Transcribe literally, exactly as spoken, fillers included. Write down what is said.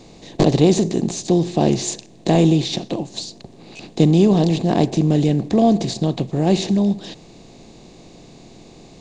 but residents still face daily shutoffs. The new one hundred eighty million plant is not operational